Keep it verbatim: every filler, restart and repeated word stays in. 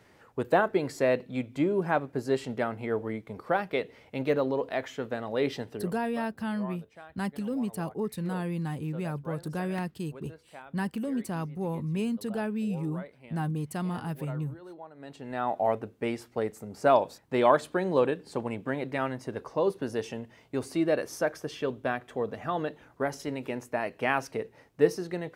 With that being said, you do have a position down here where you can crack it and get a little extra ventilation through. Tugaria kanri na kilomita otunari na iri abo tugaria kekpe na kilomita abo main tugari U na Metama Avenue. What I really want to mention now are the base plates themselves. They are spring loaded, so when you bring it down into the closed position, you'll see that it sucks the shield back toward the helmet, resting against that gasket. This is going to